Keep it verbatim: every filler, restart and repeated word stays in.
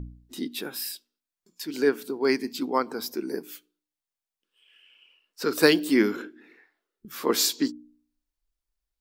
Teach us to live the way that you want us to live. So thank you for speaking.